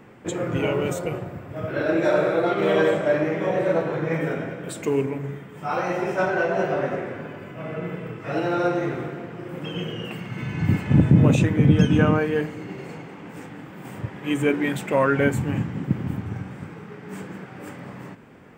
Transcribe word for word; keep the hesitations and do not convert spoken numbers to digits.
दिया हुआ इसका स्टोर रूम। वॉशिंग एरिया दिया हुआ है, गीज़र भी इंस्टॉल्ड है इसमें।